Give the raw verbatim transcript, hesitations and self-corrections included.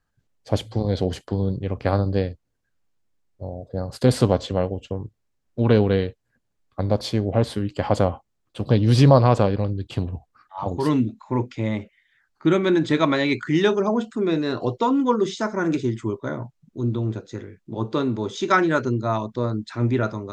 사십 분에서 오십 분 이렇게 하는데, 어, 그냥 스트레스 받지 말고 좀 오래오래 안 다치고 할 수 있게 하자. 좀 그냥 유지만 하자 이런 느낌으로 아, 하고 있어요. 그런, 그렇게. 그러면은 제가 만약에 근력을 하고 싶으면은 어떤 걸로 시작을 하는 게 제일 좋을까요? 운동 자체를. 뭐 어떤 뭐 시간이라든가 어떤 장비라든가.